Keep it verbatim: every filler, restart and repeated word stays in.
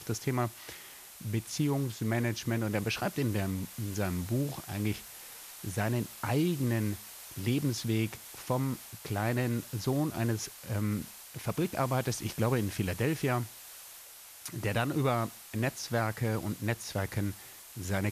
das Thema Beziehungsmanagement und er beschreibt in, dem, in seinem Buch eigentlich seinen eigenen Lebensweg vom kleinen Sohn eines ähm, Fabrikarbeiters, ich glaube in Philadelphia, der dann über Netzwerke und Netzwerken seine